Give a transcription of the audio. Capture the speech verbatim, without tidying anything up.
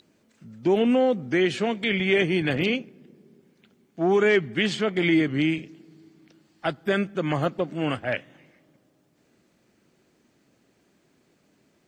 दोनों देशों के लिए ही नहीं, पूरे विश्व के लिए भी अत्यंत महत्वपूर्ण है।